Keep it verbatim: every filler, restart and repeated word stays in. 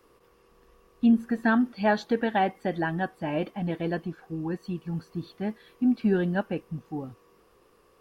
Insgesamt herrschte bereits seit langer Zeit eine relativ hohe Siedlungsdichte im Thüringer Becken vor.